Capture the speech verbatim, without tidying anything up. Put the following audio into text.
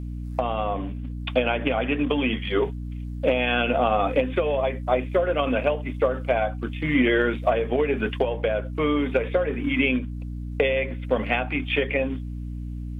Um, and I, you know, I didn't believe you. And uh, and so I, I started on the Healthy Start Pack for two years. I avoided the twelve bad foods. I started eating eggs from Happy Chickens.